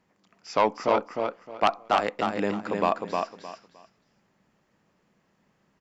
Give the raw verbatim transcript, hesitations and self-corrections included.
sauerkraut, pad thai and lamb kebabs.